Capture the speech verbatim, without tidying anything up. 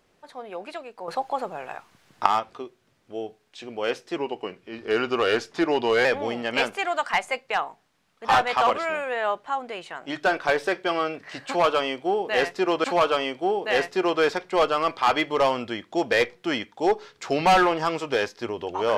저는 여기저기 거 섞어서 발라요. 아, 그 뭐 지금 뭐 에스티로더 거 예를 들어 에스티로더에 음, 뭐 있냐면 에스티로더 갈색병. 그다음에 아, 더블웨어 파운데이션. 일단 갈색병은 기초 화장이고 네. 에스티로더 기초 화장이고 네. 에스티로더의 색조 화장은 바비 브라운도 있고 맥도 있고 조말론 향수도 에스티로더고요. 아,